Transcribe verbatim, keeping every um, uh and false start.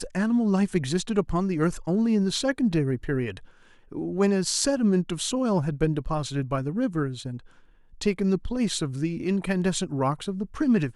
animal life existed upon the earth only in the secondary period, when a sediment of soil had been deposited by the rivers and taken the place of the incandescent rocks of the primitive